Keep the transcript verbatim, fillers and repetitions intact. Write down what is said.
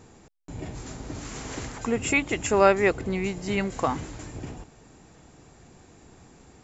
включите человек невидимка